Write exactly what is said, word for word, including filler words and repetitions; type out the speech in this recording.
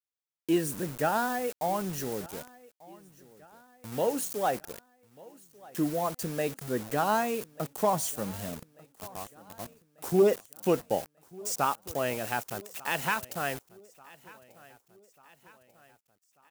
is the guy on Georgia most likely to want to make the guy across from him quit football? Stop playing at halftime. At halftime,